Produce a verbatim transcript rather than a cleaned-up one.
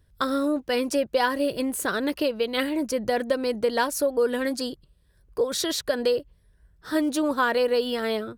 आउं पंहिंजे प्यारे इंसान खे विञाइण जे दर्द में दिलासो ॻोल्हण जी कोशिश कंदे हंजूं हारे रही आहियां।